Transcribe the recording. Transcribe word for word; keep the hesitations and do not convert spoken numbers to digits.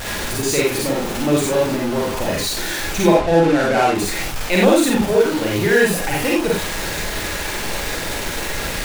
the safest, most welcoming workplace, to upholding our values. And most importantly, here's, I think, the